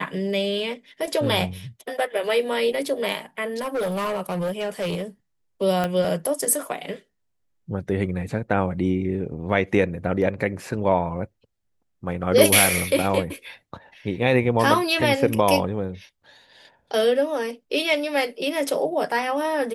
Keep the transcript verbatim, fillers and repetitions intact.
chạnh nè. Nói chung là Ừ. phân vân và mây mây, nói chung là ăn nó vừa ngon mà còn vừa healthy nữa, vừa vừa tốt cho sức khỏe. Mà tình hình này chắc tao phải đi vay tiền để tao đi ăn canh xương bò đấy. Mày nói đu Hàn làm tao ấy nghĩ ngay đến cái món bánh Không, nhưng canh mà sườn cái, bò, nhưng mà ừ đúng rồi, ý là nhưng mà ý là chỗ của tao á,